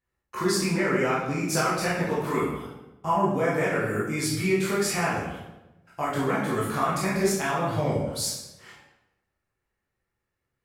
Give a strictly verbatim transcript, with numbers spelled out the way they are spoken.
Christy Marriott leads our technical crew. Our web editor is Beatrix Haddon. Our director of content is Alan Holmes.